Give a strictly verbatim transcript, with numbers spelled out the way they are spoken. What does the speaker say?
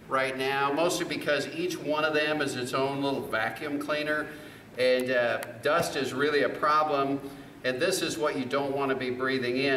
right now, mostly because each one of them is its own little vacuum cleaner, and uh, dust is really a problem, and this is what you don't want to be breathing in.